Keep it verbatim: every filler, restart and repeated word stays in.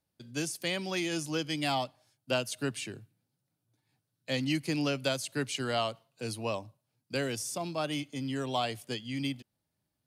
This family is living out that scripture. And you can live that scripture out as well. There is somebody in your life that you need to